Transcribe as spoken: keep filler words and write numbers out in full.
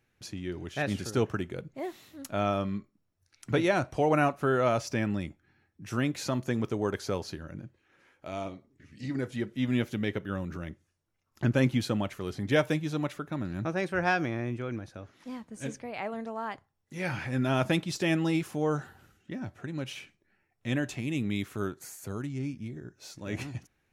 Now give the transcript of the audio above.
C U, which That's means true. It's still pretty good. Yeah. Um, but yeah, pour one out for uh, Stan Lee. Drink something with the word Excelsior in it. Uh, even if you even if you have to make up your own drink. And thank you so much for listening. Jeff, thank you so much for coming, man. Oh, thanks for having me. I enjoyed myself. Yeah, this and, is great. I learned a lot. Yeah, and uh, thank you, Stan Lee, for, yeah, pretty much entertaining me for thirty-eight years. Like, mm-hmm.